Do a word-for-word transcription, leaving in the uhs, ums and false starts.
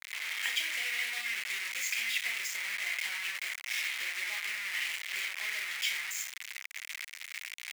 I tried very long with you. This cashback is the one that I tell you that you will lock in my, they have all the merchants.